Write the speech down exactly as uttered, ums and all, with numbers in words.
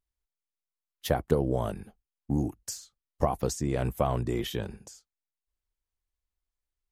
Chapter one. Roots, Prophecy and Foundations.